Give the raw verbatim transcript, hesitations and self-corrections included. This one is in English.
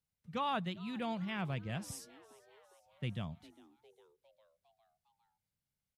God that you don't have, I guess. They don't.